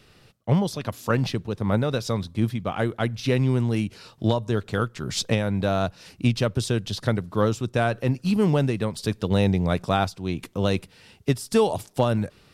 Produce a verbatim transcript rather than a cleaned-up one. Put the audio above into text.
almost like a friendship with them. I know that sounds goofy, but I, I genuinely love their characters. And uh, each episode just kind of grows with that. And even when they don't stick the landing like last week, like it's still a fun